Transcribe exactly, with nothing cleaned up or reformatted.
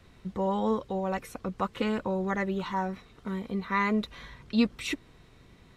bowl or like a bucket or whatever you have uh, in hand. You should